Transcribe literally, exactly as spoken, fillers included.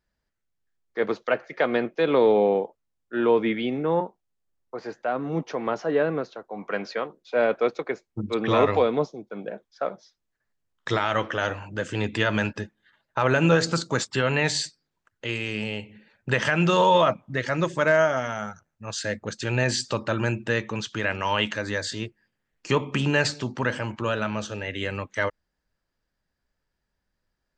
que pues prácticamente lo, lo divino pues está mucho más allá de nuestra comprensión. O sea, todo esto que pues no lo podemos entender, ¿sabes? Claro, claro, definitivamente. Hablando de estas cuestiones, eh, dejando, dejando fuera, no sé, cuestiones totalmente conspiranoicas y así, ¿qué opinas tú, por ejemplo, de la masonería, ¿no? Que